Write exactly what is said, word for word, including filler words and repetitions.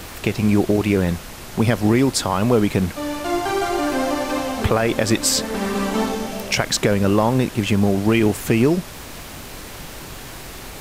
getting your audio in. We have real time where we can play as its track's going along. It gives you a more real feel.